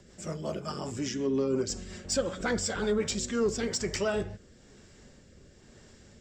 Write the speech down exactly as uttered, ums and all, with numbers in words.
for a lot of our visual learners. So thanks to Annie Ritchie School, thanks to Claire.